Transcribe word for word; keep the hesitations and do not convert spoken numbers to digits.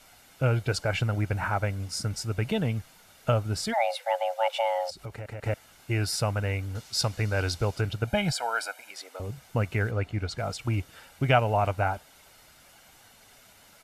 a discussion that we've been having since the beginning of the series, really, which is, okay, okay, is summoning something that is built into the base, or is it the easy mode, like Gary, like you discussed? We we got a lot of that